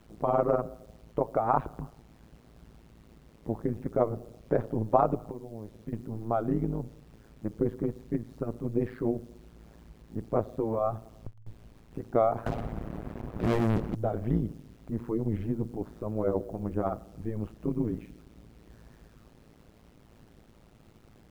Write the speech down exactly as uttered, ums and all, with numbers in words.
para tocar harpa, porque ele ficava perturbado por um espírito maligno, depois que o Espírito Santo o deixou e passou a ficar em Davi, que foi ungido por Samuel, como já vimos tudo isto.